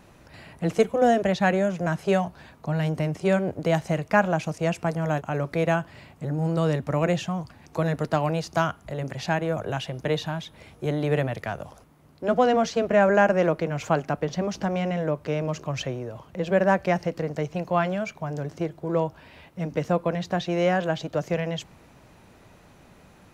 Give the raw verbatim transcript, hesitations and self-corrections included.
El Círculo de Empresarios nació con la intención de acercar la sociedad española a lo que era el mundo del progreso, con el protagonista, el empresario, las empresas y el libre mercado. No podemos siempre hablar de lo que nos falta, pensemos también en lo que hemos conseguido. Es verdad que hace treinta y cinco años, cuando el Círculo empezó con estas ideas, la situación en España